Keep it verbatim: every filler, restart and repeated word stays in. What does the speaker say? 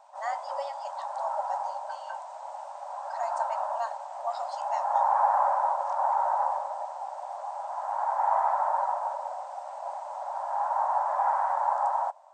หน้านี่ก็ยังเห็นทำตัวปกติดีใครจะไปรู้ล่ะว่าเขาคิดแบบนั้น